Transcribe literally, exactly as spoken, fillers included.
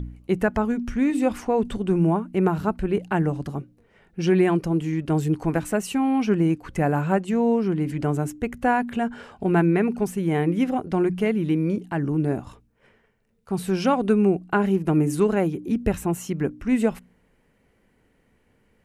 est apparu plusieurs fois autour de moi et m'a rappelé à l'ordre. Je l'ai entendu dans une conversation, je l'ai écouté à la radio, je l'ai vu dans un spectacle, on m'a même conseillé un livre dans lequel il est mis à l'honneur. Quand ce genre de mots arrive dans mes oreilles hypersensibles plusieurs fois,